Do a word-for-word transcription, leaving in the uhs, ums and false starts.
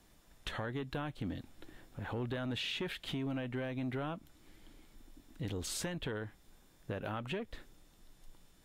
target document. If I hold down the Shift key when I drag and drop, it'll center that object.